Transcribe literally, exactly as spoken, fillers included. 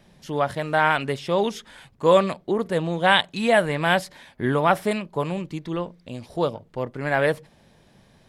su agenda de shows con Urtemuga y además lo hacen con un título en juego. Por primera vez